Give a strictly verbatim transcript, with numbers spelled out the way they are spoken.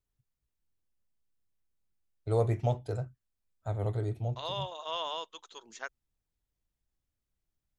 اللي هو بيتمط ده، عارف الراجل اللي بيتمط ده؟ اه اه اه دكتور مش عارف.